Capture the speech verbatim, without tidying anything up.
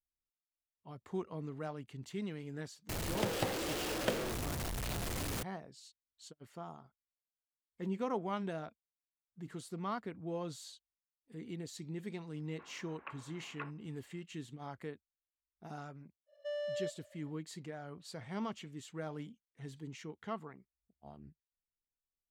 I put on the rally continuing, and that's the it has so far. And you got to wonder, because the market was in a significantly net short position in the futures market um, just a few weeks ago. So how much of this rally has been short covering? Um,